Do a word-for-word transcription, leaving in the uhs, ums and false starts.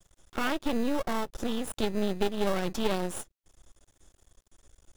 Hi, can you all please give me video ideas?